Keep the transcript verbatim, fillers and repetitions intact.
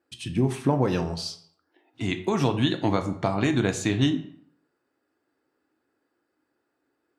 Studio Flamboyance. Et aujourd'hui, on va vous parler de la série